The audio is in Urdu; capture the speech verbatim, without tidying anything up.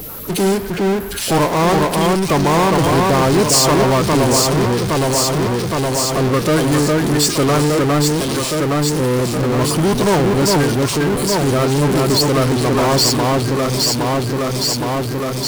قرآن تمام ہدایت صلوات البتہ یہ اصطلاح مخلوط نہ ہو، ویسے ایرانیوں کی اصطلاح نماز